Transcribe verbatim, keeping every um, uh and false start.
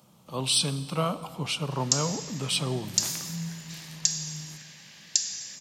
El centrà José Romeu de Sahagún.